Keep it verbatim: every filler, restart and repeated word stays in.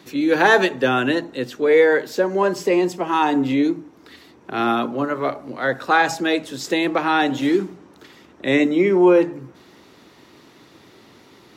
If you haven't done it, it's where someone stands behind you. Uh, one of our, our classmates would stand behind you, and you would